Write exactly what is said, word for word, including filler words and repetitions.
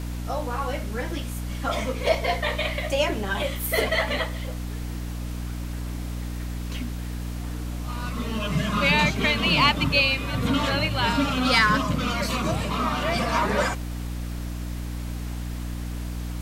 Oh wow, it really spilled. Damn nuts. We are currently at the game. It's really loud. Yeah.